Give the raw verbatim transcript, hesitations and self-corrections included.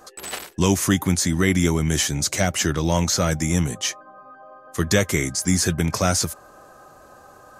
Low-frequency radio emissions captured alongside the image. For decades, these had been classified